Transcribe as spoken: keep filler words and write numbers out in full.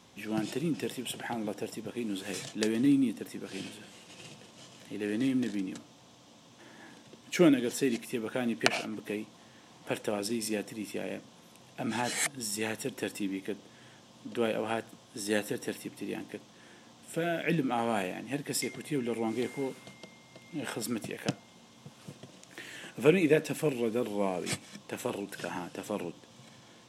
جوانترين ترتيب سبحان الله ترتيب أخي نزهة لوينيني ترتيب أخي نزهة لوينيم نبينيو شون أقدر سيري كتابة كاني بيش أم بكي برتوازي زياتري تيايا أم هاد زياتر ترتيبي كد دواي أو هاد زياتر ترتيب تريان كد فعلم آوايا يعني هركس يكتيب للروانجيكو خزمتي أكاد فإذا تفرد الراوي تفرد كها تفرد